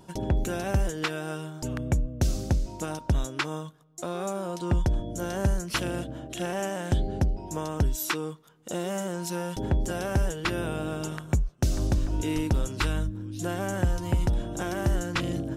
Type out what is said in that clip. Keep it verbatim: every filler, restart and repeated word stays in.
달려 밥만 먹어도 난 체해 머릿속엔 새달려 이건 장난이 아닌